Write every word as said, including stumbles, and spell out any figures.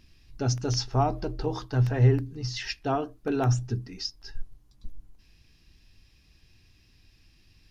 dass das Vater-Tochter-Verhältnis stark belastet ist.